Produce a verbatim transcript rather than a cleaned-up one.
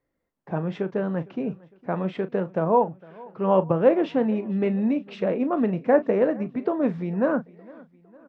כמה שיותר נקי, כמה שיותר טהור. כלומר, ברגע שאני מניק, שהאמא מניקה את הילד, היא פתאום מבינה